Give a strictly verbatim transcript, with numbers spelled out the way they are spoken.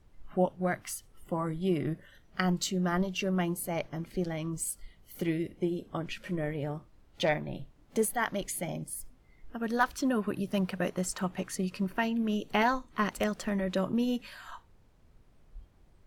what works for you and to manage your mindset and feelings through the entrepreneurial journey. Does that make sense? I would love to know what you think about this topic, so you can find me Elle at elle turner dot me